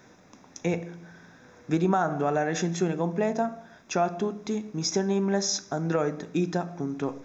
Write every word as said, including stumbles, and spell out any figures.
e vi rimando alla recensione completa. Ciao a tutti, mister Nameless, android ita punto